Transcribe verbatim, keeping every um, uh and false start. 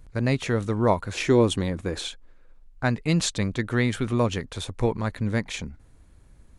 The nature of the rock assures me of this, and instinct agrees with logic to support my conviction.